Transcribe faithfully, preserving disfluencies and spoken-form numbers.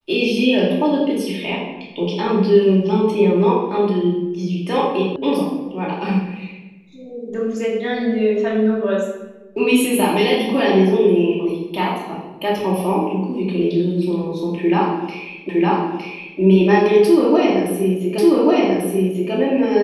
Et j'ai euh, trois autres petits frères. Donc un de vingt et un ans, un de dix-huit ans et onze ans. Voilà. Donc vous êtes bien une famille nombreuse. Oui, c'est ça. Mais là, du coup, à la maison, on est, on est quatre, quatre enfants, du coup, vu que les deux autres sont, sont plus là, plus là. Mais malgré tout, euh, ouais, c'est, c'est, quand- tout, euh, ouais, c'est, c'est quand même, euh,